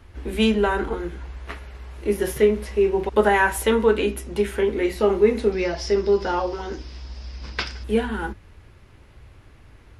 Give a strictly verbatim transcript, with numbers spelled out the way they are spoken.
V-LAN on is the same table, but I assembled it differently, so I'm going to reassemble that one. Yeah.